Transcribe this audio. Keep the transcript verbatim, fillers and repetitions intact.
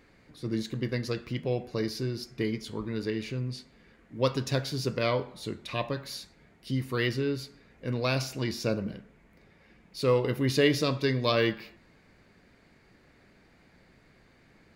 So these could be things like people, places, dates, organizations, what the text is about, so topics, key phrases, and lastly, sentiment. So if we say something like,